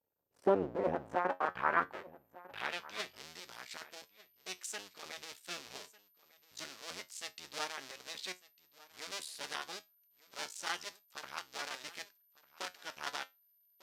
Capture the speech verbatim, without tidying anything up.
सन् दुई हजार अठारको भारतीय हिन्दी भाषाको एक्सन कमेडी फिल्म हो जुन रोहित शेट्टीद्वारा निर्देशित, युनुस सजाबु र साजिद फरहादद्वारा लिखित पटकथाबाट